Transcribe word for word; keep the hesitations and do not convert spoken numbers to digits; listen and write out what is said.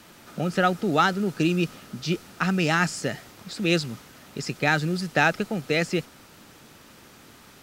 onde será autuado no crime de ameaça. Isso mesmo, esse caso inusitado que acontece